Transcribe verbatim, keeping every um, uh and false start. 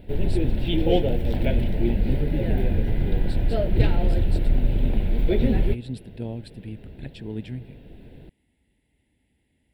I think he told us that we so, yeah, like occasions the dogs to be perpetually drinking.